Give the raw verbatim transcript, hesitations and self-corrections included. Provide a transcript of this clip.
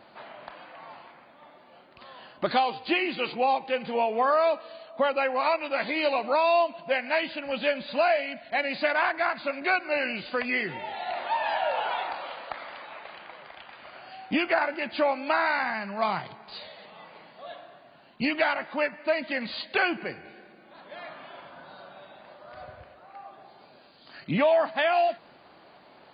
Because Jesus walked into a world where they were under the heel of Rome, their nation was enslaved, and he said, I got some good news for you. You got to get your mind right. You got to quit thinking stupid. Your health